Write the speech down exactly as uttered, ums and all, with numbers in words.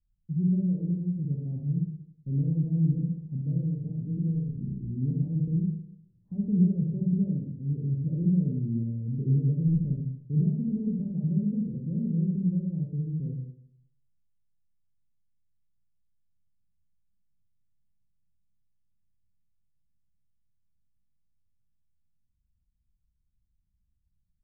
وفي الناس بقى برضه عكس توقعاتهم، اللي هو بعد ما بيروح حبايه ومش عارف ايه كده ويروح عالم تاني، حاسس ان هي الافكار كده مش مألوفه ال- زي الافلام التانيه. ودي على فكره نقطه بصراحه بحبها جدا في الافلام، ان هو يكون مميز عن التانيين شويه.